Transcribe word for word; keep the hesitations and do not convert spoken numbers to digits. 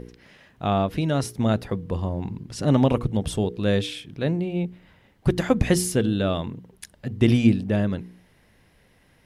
آه في ناس ما تحبهم، بس أنا مرة كنت مبسوط. ليش؟ لأني كنت أحب حس الدليل دائما.